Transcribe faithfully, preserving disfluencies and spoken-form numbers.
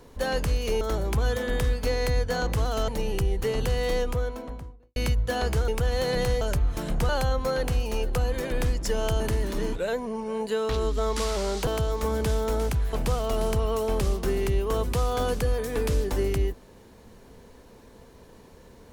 रंजो गमा दामना पाहो बेवफा दर्द